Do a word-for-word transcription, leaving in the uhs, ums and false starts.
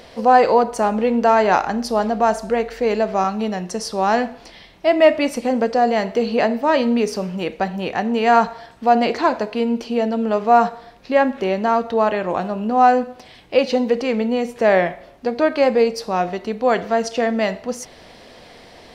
vai ot cham ring daya an chuan bus brake fail awangin an che swal M A P second battalion te hi an va in mi somhni pahni an nia wa nei thak takin thi anom lova hliam te naw tuare ro anom nual H N V T minister Doctor K B Chwa V T board vice chairman pus